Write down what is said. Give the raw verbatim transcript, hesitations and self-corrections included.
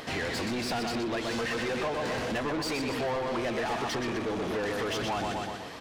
Here, it's a Nissan's new light commercial vehicle. Never been seen before. We had the opportunity to build the very first one.